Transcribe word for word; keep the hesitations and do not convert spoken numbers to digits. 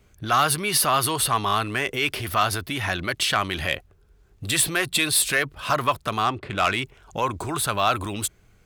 لازمی ساز و سامان میں ایک حفاظتی ہیلمٹ شامل ہے، جس میں چین سٹریپ ہر وقت تمام کھلاڑی اور گھڑ سوار گرومز